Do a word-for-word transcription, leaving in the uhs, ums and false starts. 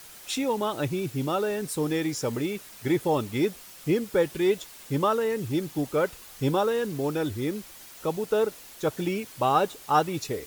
પક્ષીઓમાં અહીં હિમાલયન સોનેરી સમડી, ગ્રીફોન ગીધ, હિમ partridge, Himalayan હિમ કુકટ, Himalayan Monel હિમ, કબૂતર, ચકલી, બાજ આદિ છે.